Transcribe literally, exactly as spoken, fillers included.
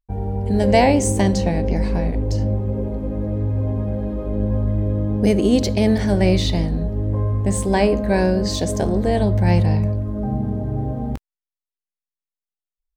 in the very center of your heart. With each inhalation, this light grows just a little brighter.